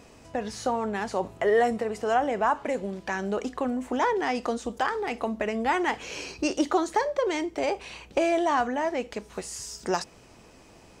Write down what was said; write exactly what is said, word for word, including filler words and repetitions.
personas, o la entrevistadora le va preguntando, y con fulana, y con sutana, y con perengana, y, y constantemente él habla de que pues las